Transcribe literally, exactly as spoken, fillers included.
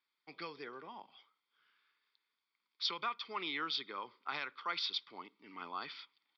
Don't go there at all. So about twenty years ago, I had a crisis point in my life.